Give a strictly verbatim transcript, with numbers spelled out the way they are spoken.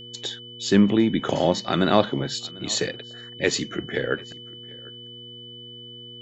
"Simply because I'm an alchemist," he said, as he prepared.